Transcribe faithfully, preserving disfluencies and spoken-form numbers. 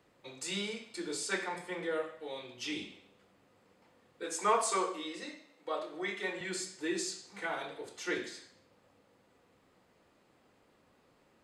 D to the second finger on G. That's not so easy, but we can use this kind of tricks.